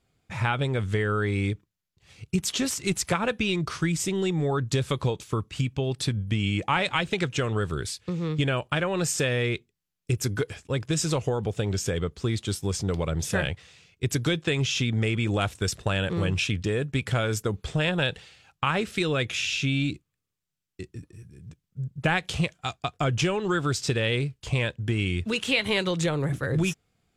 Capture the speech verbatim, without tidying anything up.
having a very, it's just, it's got to be increasingly more difficult for people to be, I, I think of Joan Rivers. Mm-hmm. You know, I don't want to say it's a good, like, this is a horrible thing to say, but please just listen to what I'm sure. saying. It's a good thing she maybe left this planet mm. when she did, because the planet, I feel like she, that can't, a, a Joan Rivers today can't be. We can't handle Joan Rivers. We